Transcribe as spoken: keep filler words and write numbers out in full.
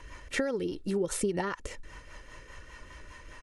Surely you will see that.